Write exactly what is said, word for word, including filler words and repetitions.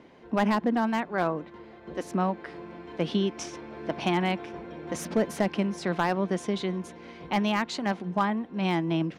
What happened on that road, the smoke, the heat, the panic, the split-second survival decisions, and the action of one man named